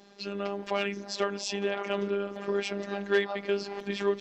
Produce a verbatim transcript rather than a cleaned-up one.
And I'm finally starting to see that come to fruition. It's been great because these roads